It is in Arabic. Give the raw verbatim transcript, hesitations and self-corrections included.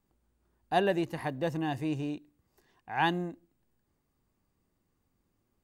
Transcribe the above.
الذي تحدثنا فيه عن